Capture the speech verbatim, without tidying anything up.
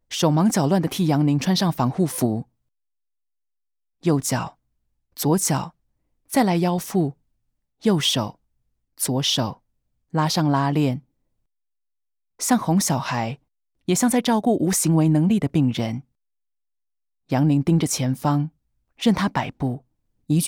手忙脚乱地替杨宁穿上防护服。右脚，左脚，再来腰腹，右手，左手，拉上拉链，像哄小孩，也像在照顾无行为能力的病人。杨宁盯着前方，任他摆布，一句